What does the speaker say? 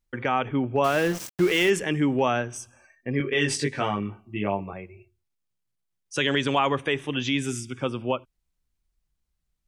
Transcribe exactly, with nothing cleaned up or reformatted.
Lord God, who was, who is, and who was, and who is to come, the Almighty. Second reason why we're faithful to Jesus is because of what